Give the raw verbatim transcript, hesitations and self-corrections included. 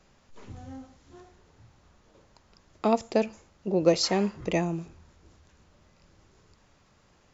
автор гугасян прямо